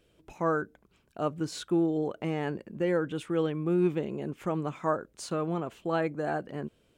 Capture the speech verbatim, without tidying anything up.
part of the school, and they are just really moving and from the heart. So I want to flag that and